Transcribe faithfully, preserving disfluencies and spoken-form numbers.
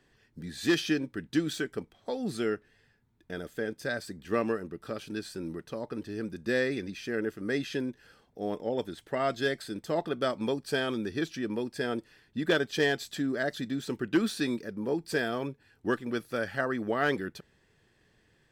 musician, producer, composer, and a fantastic drummer and percussionist. And we're talking to him today, and he's sharing information on all of his projects and talking about Motown and the history of Motown. You got a chance to actually do some producing at Motown, working with uh, Harry Weinger.